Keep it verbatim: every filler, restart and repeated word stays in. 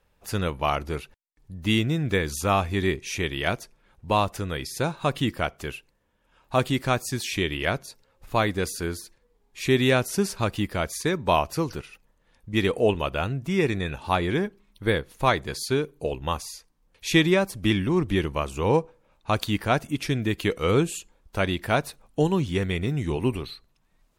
batını vardır. Dinin de zahiri şeriat, batını ise hakikattir. Hakikatsiz şeriat, faydasız, şeriatsız hakikatse batıldır. Biri olmadan diğerinin hayrı ve faydası olmaz. Şeriat billur bir vazo, hakikat içindeki öz, tarikat onu yemenin yoludur.